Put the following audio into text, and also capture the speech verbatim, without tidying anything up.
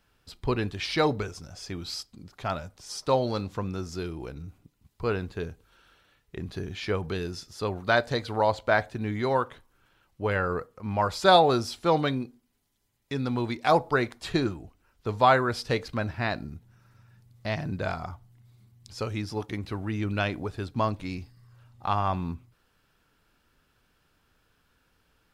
was put into show business. He was kind of stolen from the zoo and put into into showbiz. So that takes Ross back to New York, where Marcel is filming in the movie Outbreak two. The virus takes Manhattan. And uh, so he's looking to reunite with his monkey. Um,